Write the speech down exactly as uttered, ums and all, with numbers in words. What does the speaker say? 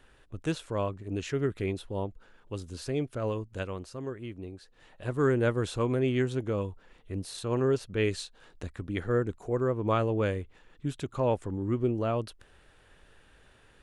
But this frog in the sugarcane swamp was the same fellow that on summer evenings, ever and ever so many years ago, in sonorous bass that could be heard a quarter of a mile away, used to call from Reuben Loud's